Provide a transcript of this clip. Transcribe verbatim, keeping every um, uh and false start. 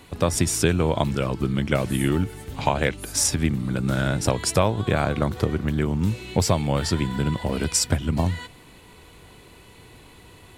Da Sissel og andre albumet Glade Jul har helt svimlende salgstall. Vi er langt over millionen. Og samme år så vinner hun årets Spellemann.